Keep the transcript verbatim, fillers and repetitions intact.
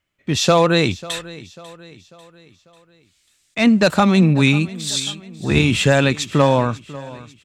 Episode eight. In the coming weeks, we shall explore